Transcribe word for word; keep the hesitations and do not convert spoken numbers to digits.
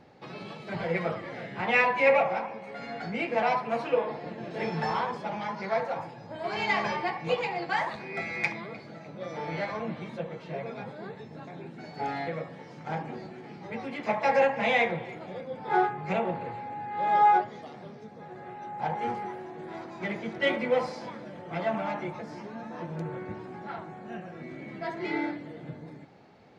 हे बघ आणि आरती हे बघा, मी घरात नसलो तरी मान सन्मान ठेवायचा. होय दादा, नक्की ठेवेल. बस तुझ्याकडून हीच अपेक्षा आहे. हे बघ आरती, मी तुझी थट्टा करत नाही आहे ग, खरं बोलतो. आरती, गेले कित्येक दिवस माझ्या मनात एकच